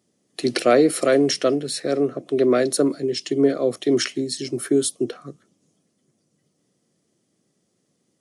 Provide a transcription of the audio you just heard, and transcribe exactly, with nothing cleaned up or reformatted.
Die drei freien Standesherren hatten gemeinsam eine Stimme auf dem Schlesischen Fürstentag.